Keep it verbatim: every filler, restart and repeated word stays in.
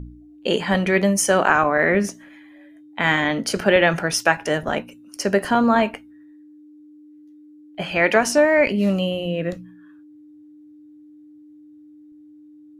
eight hundred and so hours. And to put it in perspective, like to become like a hairdresser, you need